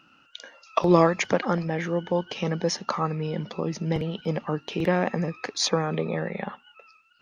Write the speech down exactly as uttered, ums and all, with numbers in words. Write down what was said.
A large but unmeasurable cannabis economy employs many in Arcata and the surrounding area.